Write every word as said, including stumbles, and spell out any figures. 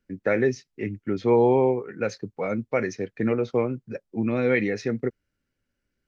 mentales, e incluso las que puedan parecer que no lo son, la- uno debería siempre